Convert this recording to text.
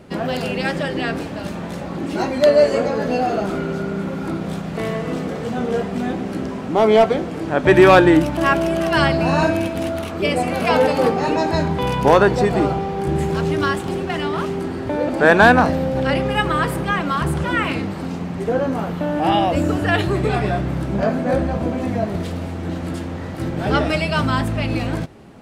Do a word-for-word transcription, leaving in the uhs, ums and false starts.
Malaria चल रहा है अभी तक। मैम यहाँ पे हैप्पी दिवाली। हैप्पी दिवाली। कैसी थी आप लोग? बहुत अच्छी थी। आपने मास्क नहीं पहना हुआ? पहना है ना। अरे मेरा मास्क कहाँ है? मास्क कहाँ है? इधर है मास्क। देखो सर। अब मिलेगा, मास्क पहन लिया ना।